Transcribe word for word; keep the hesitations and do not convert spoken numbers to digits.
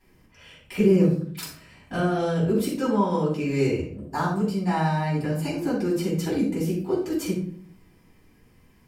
그래요. 어, 음식도 뭐, 그, 나물이나 이런 생선도 제철 있듯이 꽃도 제,